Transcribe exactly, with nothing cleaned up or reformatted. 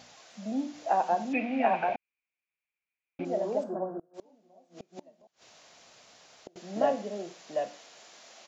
Smith a tenu à la place Mandela malgré la